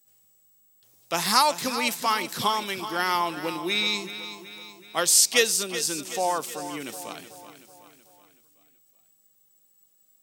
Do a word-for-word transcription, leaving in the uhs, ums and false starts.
But how can we find common ground when we are schisms and far from unified?